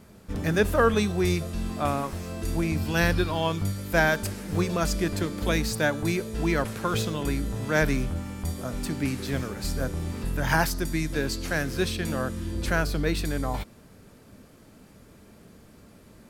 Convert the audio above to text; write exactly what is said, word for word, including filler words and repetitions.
And then thirdly, we, uh, we've landed on that we must get to a place that we, we are personally ready uh, to be generous. That there has to be this transition or transformation in our